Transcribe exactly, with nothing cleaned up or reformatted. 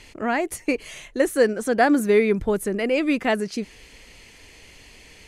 right? Listen, Saddam is very important, and every Kaizer Chief